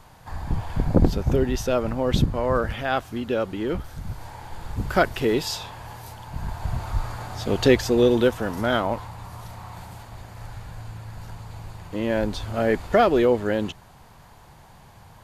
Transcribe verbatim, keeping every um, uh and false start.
It's a thirty-seven horsepower half V W cut case, so it takes a little different mount, and I probably over-engineered